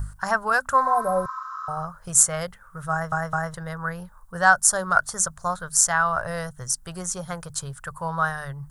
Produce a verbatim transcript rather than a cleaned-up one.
"I have worked all my days," he said, revived to memory, "without so much as a plot of sour earth as big as your handkerchief to call my own.